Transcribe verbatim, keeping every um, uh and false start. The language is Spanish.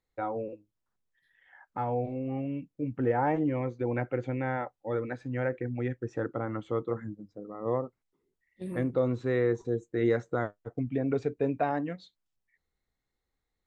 a un, a un cumpleaños de una persona o de una señora que es muy especial para nosotros en San Salvador. Ujú. Entonces, este, ella está cumpliendo setenta años